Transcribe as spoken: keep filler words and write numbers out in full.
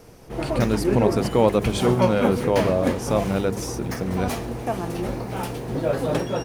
Kan det på något sätt skada personer eller skada samhällets liksom,